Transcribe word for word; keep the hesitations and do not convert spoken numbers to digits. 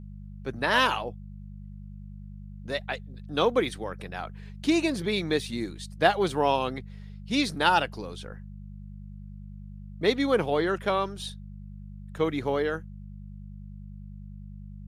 But now, they, I, nobody's working out. Keegan's being misused. That was wrong. He's not a closer. Maybe when Hoyer comes, Cody Hoyer,